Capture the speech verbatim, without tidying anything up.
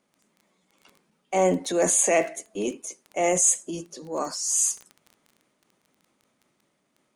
and to accept it as it was.